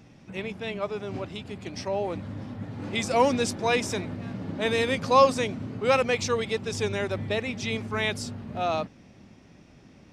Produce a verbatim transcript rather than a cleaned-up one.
Anything other than what he could control, and he's owned this place. And, and, and in closing, we got to make sure we get this in there. The Betty Jean France uh,